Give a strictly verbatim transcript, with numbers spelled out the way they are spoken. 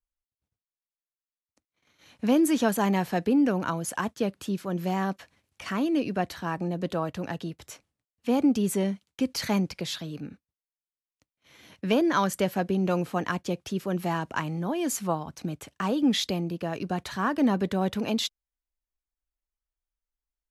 Wenn sich aus einer Verbindung aus Adjektiv und Verb keine übertragene Bedeutung ergibt, werden diese getrennt geschrieben. Wenn aus der Verbindung von Adjektiv und Verb ein neues Wort mit eigenständiger, übertragener Bedeutung entsteht,